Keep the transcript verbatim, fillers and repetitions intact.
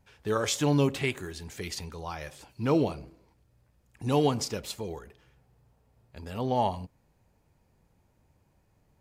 There are still no takers in facing Goliath. No one, no one steps forward. And then along